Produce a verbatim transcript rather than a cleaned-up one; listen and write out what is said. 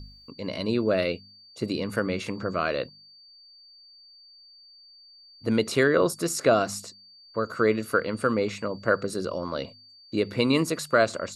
in any way to the information provided. The materials discussed were created for informational purposes only. The opinions expressed are